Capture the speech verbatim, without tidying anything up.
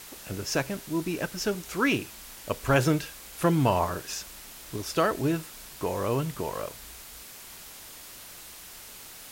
And the second will be episode three, A Present from Mars. We'll start with Goro and Goro.